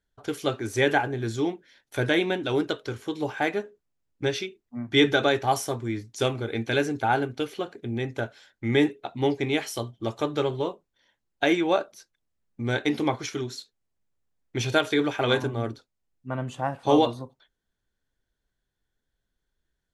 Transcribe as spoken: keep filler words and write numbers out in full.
طفلك زيادة عن اللزوم، فدايمًا لو أنت بترفض له حاجة ماشي، إمم. بيبدأ بقى يتعصب ويتزمجر، أنت لازم تعلّم طفلك إن أنت من ممكن يحصل لا قدّر الله أي وقت ما أنتم معاكوش فلوس، مش هتعرف تجيب له حلويات آه، النهارده، ما أنا مش عارف، آه هو بالضبط.